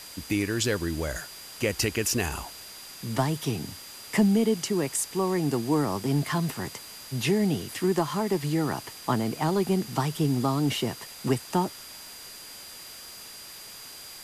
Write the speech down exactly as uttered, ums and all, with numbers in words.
Theaters everywhere. Get tickets now. Viking, committed to exploring the world in comfort. Journey through the heart of Europe on an elegant Viking longship with thought